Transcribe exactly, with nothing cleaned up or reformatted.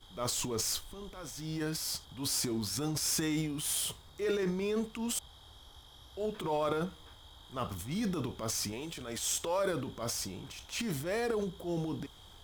das suas fantasias, dos seus anseios, elementos outrora na vida do paciente, na história do paciente, tiveram como